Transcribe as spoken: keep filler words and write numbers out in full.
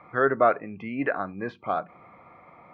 heard about Indeed on this pod.